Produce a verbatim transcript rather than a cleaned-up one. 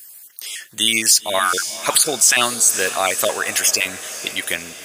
These are household sounds that I thought were interesting that you can